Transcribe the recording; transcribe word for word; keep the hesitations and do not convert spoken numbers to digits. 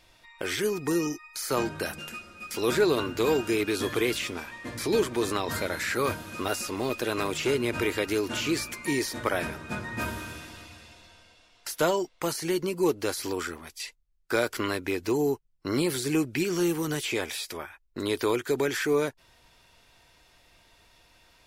Жил-был солдат. Служил он долго и безупречно. Службу знал хорошо, на смотры, на учения приходил чист и исправен. Стал последний год дослуживать. Как на беду, не взлюбило его начальство. Не только большое,